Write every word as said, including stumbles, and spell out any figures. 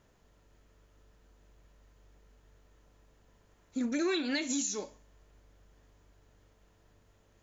Люблю и ненавижу.